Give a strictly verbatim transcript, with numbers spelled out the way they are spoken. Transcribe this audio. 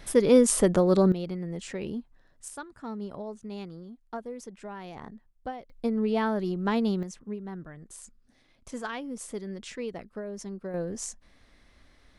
"Yes, it is," said the little maiden in the tree. "Some call me Old Nanny, others a Dryad, but in reality my name is Remembrance. 'Tis I who sit in the tree that grows and grows."